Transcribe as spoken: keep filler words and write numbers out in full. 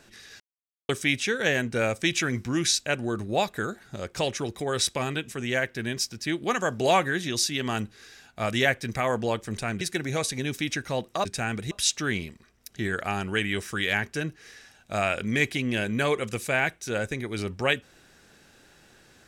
feature and uh, featuring Bruce Edward Walker, a cultural correspondent for the Acton Institute. One of our bloggers, you'll see him on uh, the Acton Power blog from time to time. He's going to be hosting a new feature called Up the Time, but Upstream here on Radio Free Acton. Uh, making a note of the fact, uh, I think it was a bright